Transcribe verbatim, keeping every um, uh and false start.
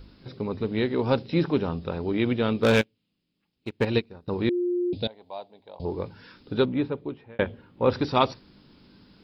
इसका मतलब ये है कि वो हर चीज़ को जानता है। वो ये भी जानता है कि पहले क्या था, वो ये जानता है कि बाद में क्या होगा। तो जब ये सब कुछ है और इसके साथ